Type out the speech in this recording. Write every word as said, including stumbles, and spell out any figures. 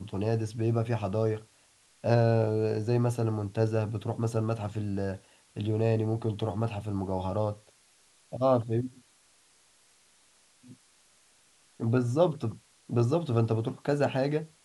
فنادس بيبقى فيه حدائق. آه زي مثلا المنتزه، بتروح مثلا متحف ال- اليوناني، ممكن تروح متحف المجوهرات. اه فاهم. بالظبط. بالظبط، فانت بتروح كذا حاجة.